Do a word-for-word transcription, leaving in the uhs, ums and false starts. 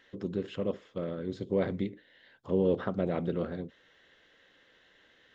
كنت ضيف شرف آه، يوسف وهبي، هو ومحمد عبد الوهاب.